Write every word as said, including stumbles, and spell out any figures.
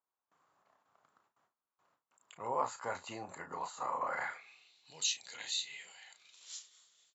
у вас картинка голосовая очень красивая.